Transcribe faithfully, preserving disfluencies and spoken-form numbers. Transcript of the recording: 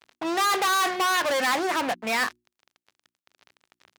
หน้าด้านมากเลยนะที่ทำแบบเนี้ย